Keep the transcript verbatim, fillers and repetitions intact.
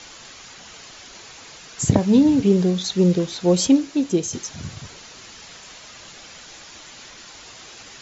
Сравнение Windows, Windows восемь и десять.